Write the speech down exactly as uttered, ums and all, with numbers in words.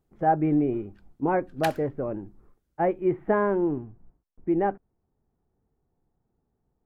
sabi ni Mark Batterson, ay isang pinak